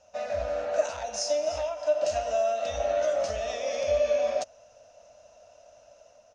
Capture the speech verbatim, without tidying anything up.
I'd sing a cappella in the rain.